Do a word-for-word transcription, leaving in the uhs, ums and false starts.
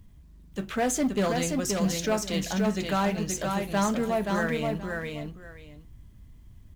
The present the building present was building constructed, was constructed under the guidance, under the guidance of the founder, of the librarian, founder librarian